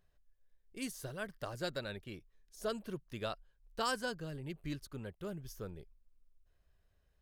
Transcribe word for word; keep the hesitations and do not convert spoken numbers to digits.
ఈ సలాడ్ తాజాదనానికి, సంతృప్తిగా, తాజా గాలిని పీల్చుకున్నట్టు అనిపిస్తోంది.